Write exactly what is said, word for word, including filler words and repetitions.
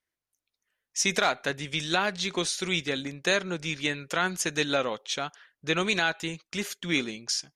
Si tratta di villaggi costruiti all'interno di rientranze della roccia, denominati cliff dwellings.